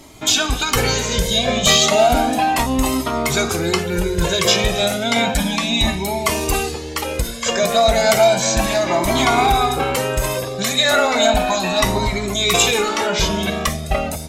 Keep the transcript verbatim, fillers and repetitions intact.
Чем-то грезите мечта, закрытую, зачитанную книгу, в которой раз я равня с героем позабыли не вчерашний.